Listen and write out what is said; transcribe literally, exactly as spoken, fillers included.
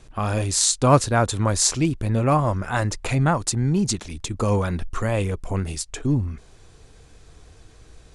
I started out of my sleep in alarm and came out immediately to go and pray upon his tomb.